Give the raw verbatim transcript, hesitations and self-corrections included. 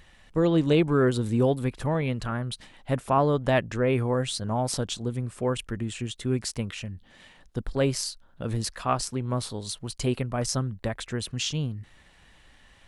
Early laborers of the old Victorian times had followed that dray horse and all such living force producers to extinction. The place of his costly muscles was taken by some dexterous machine.